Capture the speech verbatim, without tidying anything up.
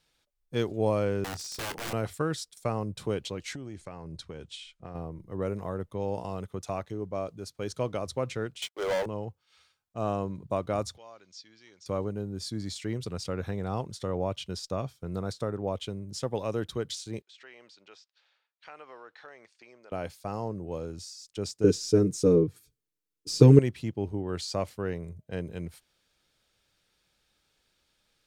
It was when I first found Twitch, like truly found Twitch. Um, I read an article on Kotaku about this place called God Squad Church. We all know um, about God Squad and Susie. And so I went into Susie's streams and I started hanging out and started watching his stuff. And then I started watching several other Twitch streams, and just kind of a recurring theme that I found was just this sense of so many people who were suffering and, and